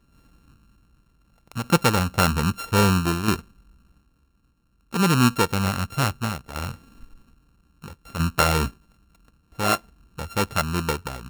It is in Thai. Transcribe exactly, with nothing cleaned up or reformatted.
แล้วก็แสดงความเห็นเชิงบูลลี่ก็ไม่ได้มีเจตนาอาฆาตมากแล้วทำไปเพราะเราใช้คำนี้บ่อย